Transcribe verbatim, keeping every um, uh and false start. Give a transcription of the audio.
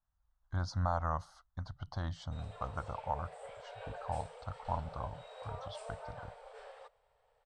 It is a matter of interpretation whether the art should be called taekwondo retrospectively.